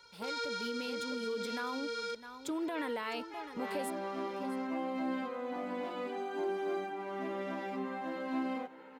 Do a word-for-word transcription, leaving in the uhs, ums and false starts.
health बीमे जूं योजनाऊं चूंडण लाइ मूंखे